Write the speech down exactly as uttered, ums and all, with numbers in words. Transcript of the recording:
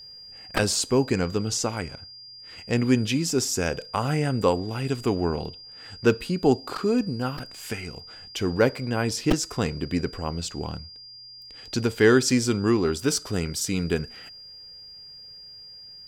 as spoken of the Messiah. And when Jesus said, "I am the light of the world," the people could not fail to recognize his claim to be the promised one. To the Pharisees and rulers, this claim seemed an